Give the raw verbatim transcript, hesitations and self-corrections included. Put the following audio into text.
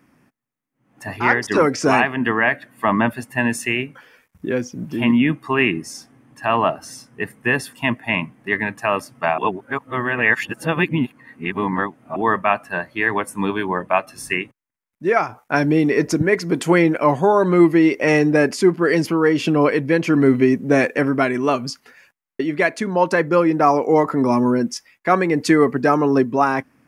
Tahir, I'm so excited. Live and direct from Memphis, Tennessee. Yes, indeed. Can you please tell us if this campaign that you're going to tell us about, what we're really, we're about to hear, what's the movie we're about to see? Yeah, I mean, it's a mix between a horror movie and that super inspirational adventure movie that everybody loves. You've got two multi-billion dollar oil conglomerates coming into a predominantly black